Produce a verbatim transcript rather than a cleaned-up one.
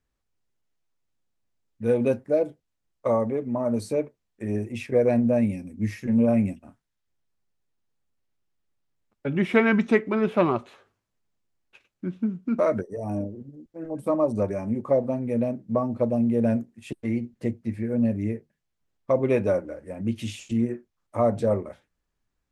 Devletler abi maalesef e, işverenden yana, güçlüden yana. E, Düşene bir tekmeli sanat. Tabii yani umursamazlar yani yukarıdan gelen bankadan gelen şeyi teklifi öneriyi kabul ederler. Yani bir kişiyi harcarlar.